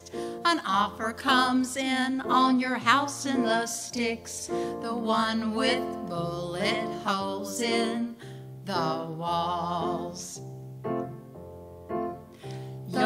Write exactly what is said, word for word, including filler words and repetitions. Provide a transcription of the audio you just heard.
An offer comes in on your house in the sticks, the one with bullet holes in the walls.